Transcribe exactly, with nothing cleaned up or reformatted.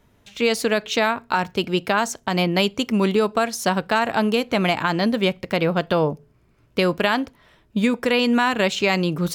રાષ્ટ્રીય સુરક્ષા, આર્થિક વિકાસ અને નૈતિક મૂલ્યો પર સહકાર અંગે તેમણે આનંદ વ્યક્ત કર્યો હતો. તે ઉપરાંત યુક્રેઇનમાં રશિયાની ઘૂસ